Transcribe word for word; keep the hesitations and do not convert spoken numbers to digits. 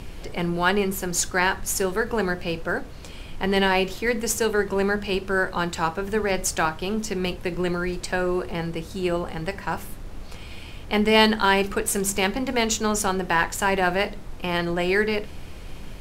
and one in some scrap silver glimmer paper. And then I adhered the silver glimmer paper on top of the red stocking to make the glimmery toe and the heel and the cuff. And then I put some Stampin' Dimensionals on the back side of it and layered it.